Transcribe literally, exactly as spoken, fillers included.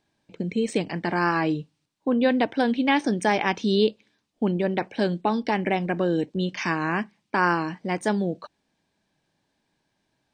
พื้นที่เสี่ยงอันตรายหุ่นยนต์ดับเพลิงที่น่าสนใจอาทิหุ่นยนต์ดับเพลิงป้องกันแรงระเบิดมีขาตาและจมูก